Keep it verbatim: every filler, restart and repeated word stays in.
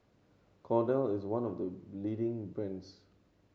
Kordel is one of the leading brands